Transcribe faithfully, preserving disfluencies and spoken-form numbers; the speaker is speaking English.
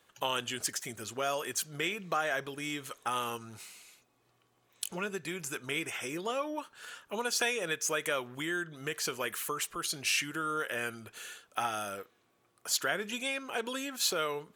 on June sixteenth as well. It's made by, I believe, um, one of the dudes that made Halo, I want to say, and it's like a weird mix of like first-person shooter and uh, strategy game, I believe. So